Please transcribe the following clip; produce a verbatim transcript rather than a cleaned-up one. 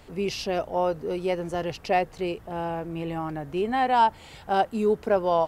više od jedan zarez četiri miliona dinara i upravo